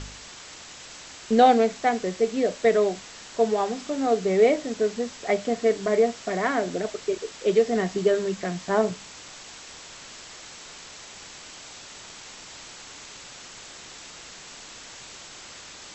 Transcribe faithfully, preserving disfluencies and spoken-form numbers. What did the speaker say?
No, no es tanto, es seguido, pero como vamos con los bebés, entonces hay que hacer varias paradas, ¿verdad? Porque ellos en la silla es muy cansados.